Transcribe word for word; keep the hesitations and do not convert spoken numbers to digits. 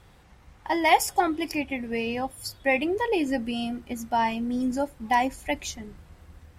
A less complicated way of spreading the laser beam is by means of diffraction.